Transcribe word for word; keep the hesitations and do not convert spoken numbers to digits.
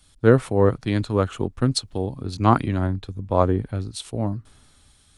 Therefore, the intellectual principle is not united to the body as its form.